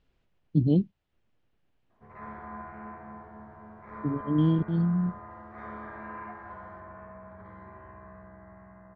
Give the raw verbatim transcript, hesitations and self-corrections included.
Ujú. Mm,